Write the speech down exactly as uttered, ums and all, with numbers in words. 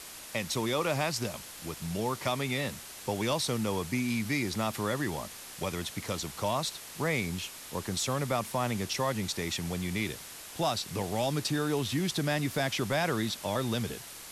And Toyota has them, with more coming in. But we also know a B E V is not for everyone, whether it's because of cost, range, or concern about finding a charging station when you need it. Plus, the raw materials used to manufacture batteries are limited.